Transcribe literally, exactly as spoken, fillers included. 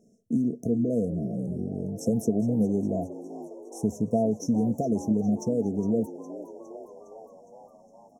il problema, il senso comune della società occidentale sulle macerie che riesce